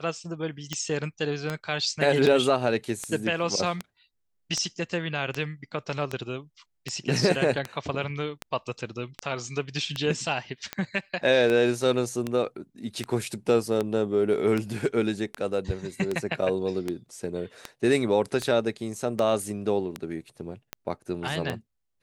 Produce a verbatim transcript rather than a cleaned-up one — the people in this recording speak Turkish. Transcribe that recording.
aslında böyle bilgisayarın, televizyonun karşısına Evet, biraz geçmiş. daha İşte ben hareketsizlik olsam var. bisiklete binerdim, bir katana alırdım. Bisiklet sürerken kafalarını patlatırdım tarzında bir düşünceye sahip. Evet, hani sonrasında iki koştuktan sonra böyle öldü ölecek kadar nefes nefese kalmalı bir senaryo. Dediğim gibi orta çağdaki insan daha zinde olurdu büyük ihtimal baktığımız zaman. Aynen.